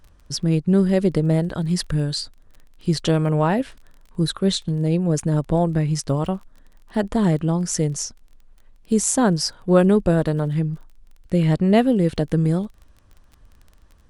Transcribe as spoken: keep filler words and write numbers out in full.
made no heavy demand on his purse. His German wife, whose Christian name was now borne by his daughter, had died long since. His sons were no burden on him. They had never lived at the mill,